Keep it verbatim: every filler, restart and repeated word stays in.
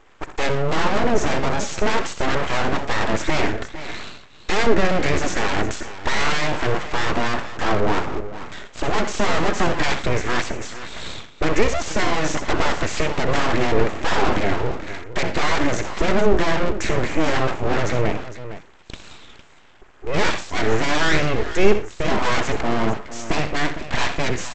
then no one is able to snatch them out of the Father's hand. And then Jesus adds, I and the Father are one. So let's, uh, let's unpack these verses. When Jesus says about the sheep that know him and follow him, that God has given them to him, what does he mean? Yes, a very deep theological statement, package,